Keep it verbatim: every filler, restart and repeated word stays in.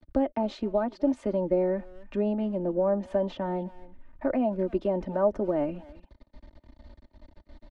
But as she watched him sitting there, dreaming in the warm sunshine, her anger began to melt away.